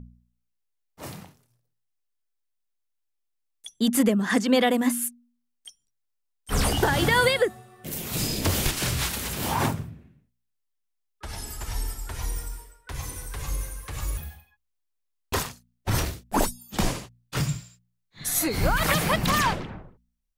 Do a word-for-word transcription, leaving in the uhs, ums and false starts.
いつでも始められます。スパイダーウェブ。スワードカッター。